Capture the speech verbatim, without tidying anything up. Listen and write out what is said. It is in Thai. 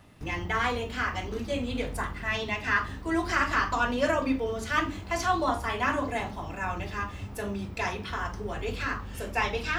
งั้นได้เลยค่ะกันมื้อเย็นนี้เดี๋ยวจัดให้นะคะคุณลูกค้าค่ะตอนนี้เรามีโปรโมชั่นถ้าเช่ามอเตอร์ไซค์หน้าโรงแรมของเรานะคะจะมีไกด์พาทัวร์ด้วยค่ะสนใจไหมคะ